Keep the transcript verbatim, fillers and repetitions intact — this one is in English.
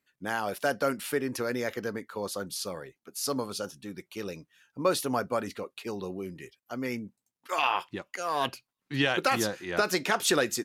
Now, if that don't fit into any academic course, I'm sorry, but some of us had to do the killing, and most of my buddies got killed or wounded. I mean, oh, yep. God. Yeah, but that's, yeah, yeah. that encapsulates it